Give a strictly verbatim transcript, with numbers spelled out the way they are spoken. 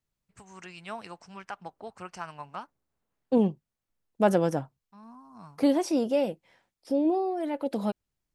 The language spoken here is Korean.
비프 부르기뇽 이거 국물 딱 먹고 그렇게 하는 건가? 응, 맞아, 맞아. 아, 그 사실 이게 국물이랄 것도 거의